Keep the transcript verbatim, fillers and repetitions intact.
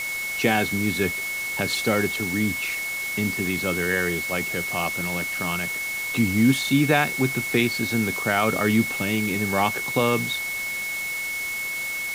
jazz music has started to reach into these other areas like hip-hop and electronic. Do you see that with the faces in the crowd? Are you playing in rock clubs?